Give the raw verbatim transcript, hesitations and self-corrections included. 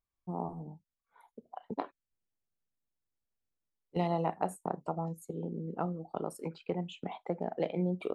اه. لا لا لا لا، اسهل طبعا، سيبيه من الاول وخلاص. انت كده مش محتاجه، لان انت